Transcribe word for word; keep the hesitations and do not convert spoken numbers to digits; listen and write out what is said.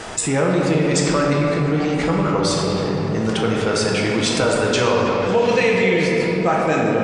It's the only thing of its kind that you can really come across in, in the twenty-first century, which does the job. What would they have used back then?